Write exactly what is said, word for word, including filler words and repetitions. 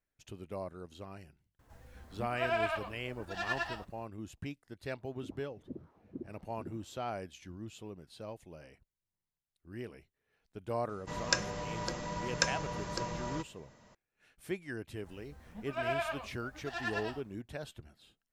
to the daughter of Zion. Zion was the name of a mountain upon whose peak the temple was built, and upon whose sides Jerusalem itself lay. Really, the daughter of Zion means the inhabitants of Jerusalem. Figuratively, it means the church of the Old and New Testaments.